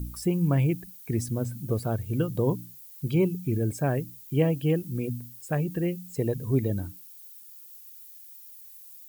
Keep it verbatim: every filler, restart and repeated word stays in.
ᱵᱚᱠᱥᱤᱝ ᱢᱟᱹᱦᱤᱛ ᱠᱨᱤᱥᱢᱟᱥ ᱫᱚᱥᱟᱨ ᱦᱤᱞᱳᱜ ᱫᱚ ᱜᱮᱞ ᱤᱨᱟᱹᱞ ᱥᱟᱭ ᱮᱭᱟᱭᱜᱮᱞ ᱢᱤᱛ ᱥᱟᱹᱦᱤᱛ ᱨᱮ ᱥᱮᱞᱮᱫ ᱦᱩᱭ ᱞᱮᱱᱟ ᱾